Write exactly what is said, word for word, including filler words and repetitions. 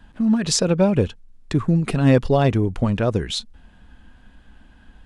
How am I to set about it? To whom can I apply to appoint others?